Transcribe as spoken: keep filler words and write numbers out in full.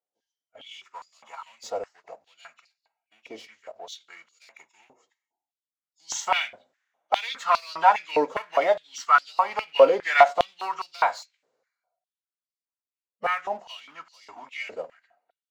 ولی یک بار ناگهان سر خود را بلند کرد، کشید و با صدای دورکه گفت: گوسفند. برای تاراندن گرگ‌ها باید گوسفندهایی را بالای درختان برد و بست. مردم پایین پای او گرد آمدند.